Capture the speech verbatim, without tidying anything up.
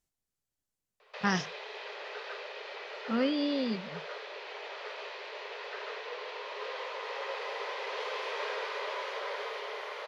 ค่ะเฮ้ย